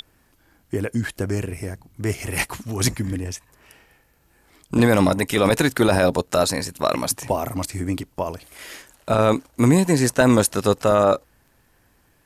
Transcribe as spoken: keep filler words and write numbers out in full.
vielä yhtä verheä, vehreä kuin vuosikymmeniä sitten. Nimenomaan, että kilometrit kyllä helpottaa siinä sitten varmasti. Varmasti hyvinkin paljon. Öö, mä mietin siis tämmöistä, tota,